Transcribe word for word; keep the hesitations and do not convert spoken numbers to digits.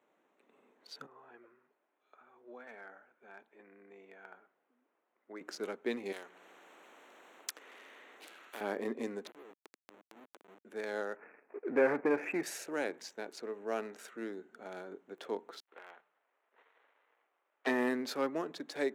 So I'm aware that in the uh, weeks that I've been here, uh, in in the there there have been a few threads that sort of run through uh, the talks, and so I want to take